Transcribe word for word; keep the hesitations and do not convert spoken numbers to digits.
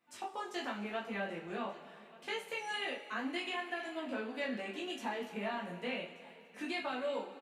첫 번째 단계가 돼야 되고요. 캐스팅을 안 되게 한다는 건 결국엔 레깅이 잘 돼야 하는데 그게 바로